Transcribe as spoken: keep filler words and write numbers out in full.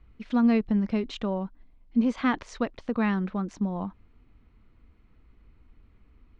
He flung open the coach door, and his hat swept the ground once more.